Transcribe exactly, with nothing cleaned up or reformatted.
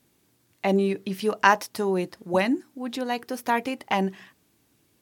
And you, if you add to it, when would you like to start it? And